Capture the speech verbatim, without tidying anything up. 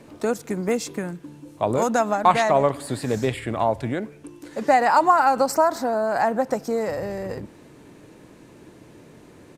dörd gün, beş gün. Qalır. O da var. Aç bəli. Qalır xüsusilə beş gün, altı gün. Bəli, amma dostlar, əlbəttə ki,